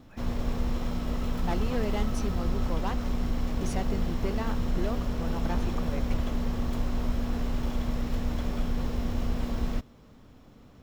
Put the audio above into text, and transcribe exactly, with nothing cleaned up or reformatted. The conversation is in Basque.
Balio erantzi moduko bat izaten dutela blog monografikoek.